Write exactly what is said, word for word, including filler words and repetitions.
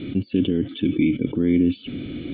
considered to be the greatest